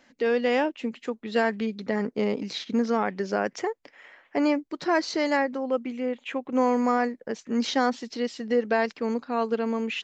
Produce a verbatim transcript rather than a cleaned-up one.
de öyle yap çünkü çok güzel bir giden e, ilişkiniz vardı zaten. Hani bu tarz şeyler de olabilir. Çok normal. As- Nişan stresidir. Belki onu kaldıramamış.